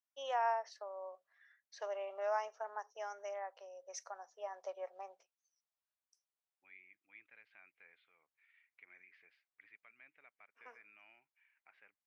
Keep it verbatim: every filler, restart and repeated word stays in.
días o sobre nueva información de la que desconocía anteriormente. Muy, muy interesante eso que me dices. Principalmente la parte de no hacer